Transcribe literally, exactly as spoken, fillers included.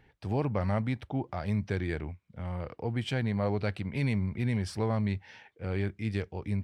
tvorba nábytku a interiéru. Obyčajným alebo takým iným, inými slovami je, ide o